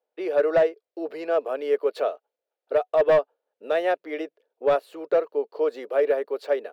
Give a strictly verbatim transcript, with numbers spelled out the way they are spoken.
तीहरूलाई उभिन भनिएको छ र अब नयाँ पीडित वा सुटरको खोजी भइरहेको छैन।